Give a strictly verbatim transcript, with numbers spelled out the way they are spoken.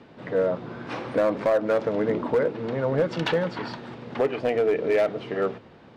Uh, down five nothing, we didn't quit, and you know we had some chances. What did you think of the, the atmosphere